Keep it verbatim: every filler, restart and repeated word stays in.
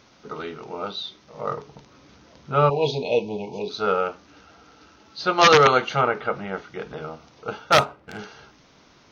I believe it was. Or no, it wasn't Edmund. It was uh, some other electronic company. I forget now.